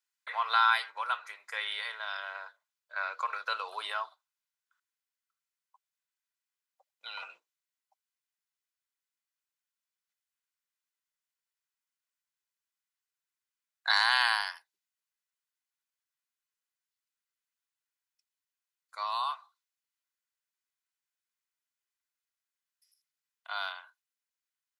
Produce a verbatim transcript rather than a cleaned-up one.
online, Võ Lâm Truyền Kỳ hay là uh, Con Đường Tơ Lụa gì không? Ừ. À, có. À,